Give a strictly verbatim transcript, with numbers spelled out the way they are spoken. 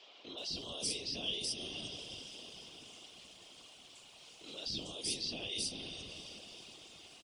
مسمو أبي سعيد مسمو أبي سعيد